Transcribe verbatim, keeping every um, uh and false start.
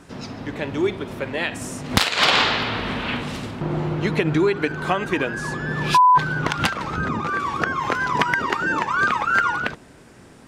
You can do it with finesse. You can do it with confidence.